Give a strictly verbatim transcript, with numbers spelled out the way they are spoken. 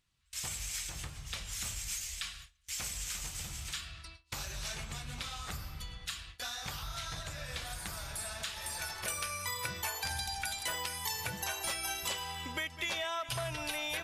बिटिया बन्नी